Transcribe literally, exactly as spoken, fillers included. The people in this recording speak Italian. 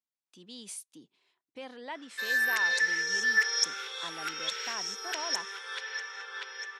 attivisti per la difesa del diritto alla libertà di parola